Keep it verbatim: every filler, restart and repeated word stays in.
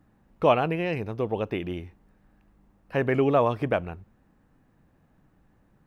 ก่อนหน้านี้ก็ยังเห็นทำตัวปกติดีใครไปรู้เราว่าคิดแบบนั้น